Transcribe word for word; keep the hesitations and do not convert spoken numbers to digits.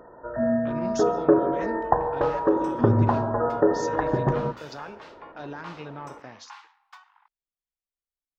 En un segon moment, a l'època gòtica, s'edificà un casal a l'angle nord-est.